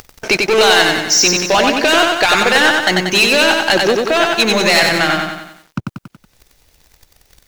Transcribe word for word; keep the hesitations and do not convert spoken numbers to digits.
articulant simfònica, cambra, antiga, educa i moderna.